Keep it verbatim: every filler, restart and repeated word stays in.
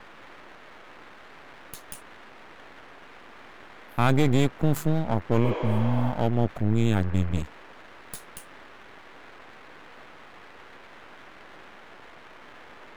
Agége kún fún ọ̀pọ̀lọpọ̀ àwọn ọmọkùnrin agbègbè.